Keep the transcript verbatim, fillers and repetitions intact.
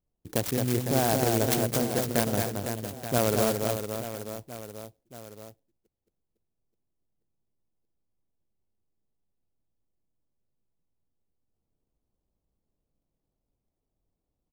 casi empieza a relación tan cercana, la verdad, la verdad, la verdad, la verdad, la verdad.